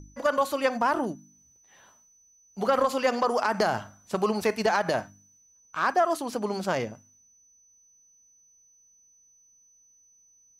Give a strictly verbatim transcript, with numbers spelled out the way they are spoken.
bukan Rasul yang baru. Bukan Rasul yang baru ada. Sebelum saya tidak ada. Ada Rasul sebelum saya.